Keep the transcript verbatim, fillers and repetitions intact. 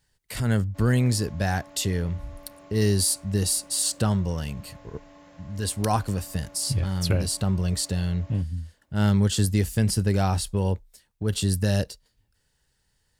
kind of brings it back to is this stumbling, this rock of offense, yeah, um, right. the stumbling stone, mm-hmm. um, which is the offense of the gospel, which is that